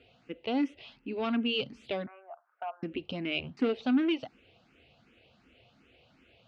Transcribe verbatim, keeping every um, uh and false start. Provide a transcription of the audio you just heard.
with this, you want to be starting from the beginning. So if some of these